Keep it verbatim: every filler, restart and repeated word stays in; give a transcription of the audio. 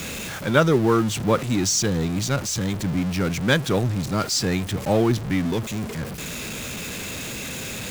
In other words, what he is saying, he's not saying to be judgmental. He's not saying to always be looking at